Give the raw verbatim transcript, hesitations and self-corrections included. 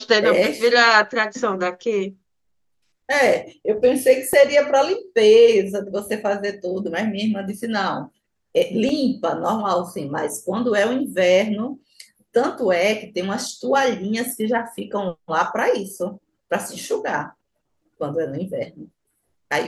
Eu É, prefiro a tradição daqui. é, eu pensei que seria para limpeza, de você fazer tudo, mas minha irmã disse não. É, limpa, normal sim, mas quando é o inverno, tanto é que tem umas toalhinhas que já ficam lá para isso, para se enxugar, quando é no inverno. Aí